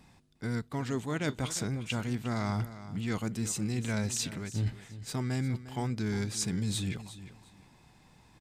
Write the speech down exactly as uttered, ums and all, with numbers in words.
Euh, quand je vois la personne, j'arrive à lui redessiner la silhouette, sans même prendre ses mesures.